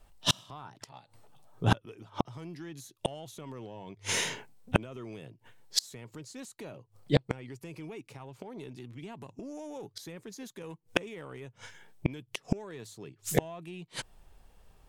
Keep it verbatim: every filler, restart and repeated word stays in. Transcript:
hot. Hot. Hundreds all summer long. Another win. San Francisco. Yep. Now you're thinking, wait, California? Yeah, but whoa, whoa, whoa. San Francisco, Bay Area, notoriously foggy.